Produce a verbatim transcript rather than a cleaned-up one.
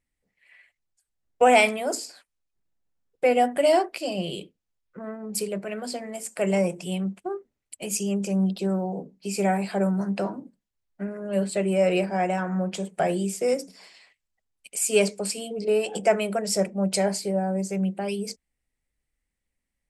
por años, pero creo que mm, si le ponemos en una escala de tiempo, el siguiente año yo quisiera viajar un montón. Mm, Me gustaría viajar a muchos países, si es posible, y también conocer muchas ciudades de mi país.